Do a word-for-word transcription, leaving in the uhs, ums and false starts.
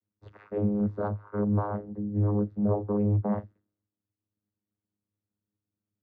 Strings of her mind, there was no going back.